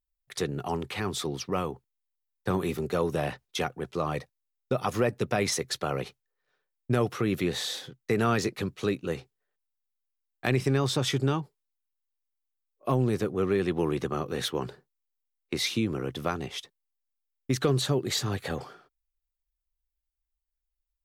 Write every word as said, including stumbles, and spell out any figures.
on Council's Row. "Don't even go there," Jack replied. "Look, I've read the basics, Barry. No previous. Denies it completely. Anything else I should know?" "Only that we're really worried about this one." His humour had vanished. "He's gone totally psycho.